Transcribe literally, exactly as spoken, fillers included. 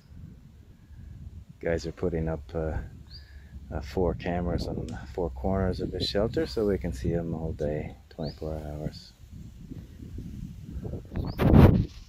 Guys are putting up uh, uh, four cameras on four corners of the shelter so we can see them all day, twenty-four hours.